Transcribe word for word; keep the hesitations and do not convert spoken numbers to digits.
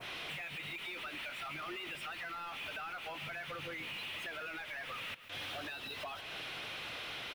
क्या बिजली की बंद करता मैं उन्हें दसा चाहना अदारा फॉर्म कराया करो कोई ऐसा गल ना कराया करो और